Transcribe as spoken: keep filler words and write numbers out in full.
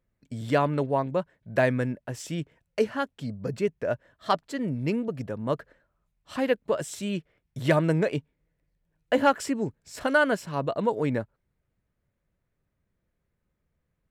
ꯌꯥꯝꯅ ꯋꯥꯡꯕ ꯗꯥꯏꯃꯟ ꯑꯁꯤ ꯑꯩꯍꯥꯛꯀꯤ ꯕꯖꯦꯠꯇ ꯍꯥꯞꯆꯤꯟꯅꯤꯡꯕꯒꯤꯗꯃꯛ ꯍꯥꯏꯔꯛꯄ ꯑꯁꯤ ꯌꯥꯝꯅ ꯉꯛꯏ ! ꯑꯩꯍꯥꯛꯁꯤꯕꯨ ꯁꯅꯥꯅ ꯁꯥꯕ ꯑꯃ ꯑꯣꯏꯅ